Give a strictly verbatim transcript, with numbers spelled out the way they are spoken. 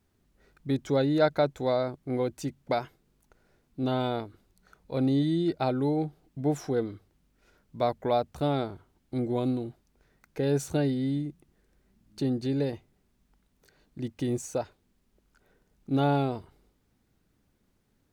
Bitua yi akatua ngɔ tikpa na ɔni yi alo bofuɛm ba kula tra ngwan nu kɛ sran yi tsenjelɛ likensa na